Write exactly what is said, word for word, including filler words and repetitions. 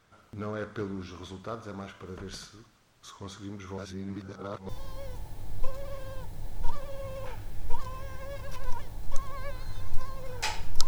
Não é pelos resultados, é mais para ver se, se conseguimos voltar a melhorar.